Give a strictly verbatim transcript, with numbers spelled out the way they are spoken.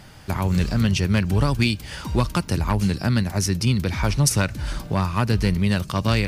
العون الأمن جمال بوراوي وقتل عون الأمن عز الدين بالحاج نصر وعدد من القضايا